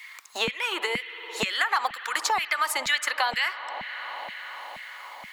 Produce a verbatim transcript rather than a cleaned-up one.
என்ன இது? எல்லாம் நமக்கு பிடிச்ச ஐட்டமா செஞ்சு வச்சிருக்காங்க.